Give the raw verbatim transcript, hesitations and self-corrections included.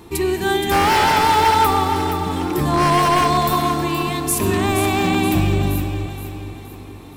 To the Lord, glory and strength.